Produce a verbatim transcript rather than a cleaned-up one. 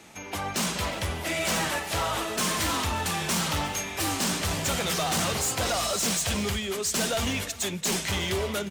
Talking about Stella sitzt in Rio, Stella liegt in Tokio.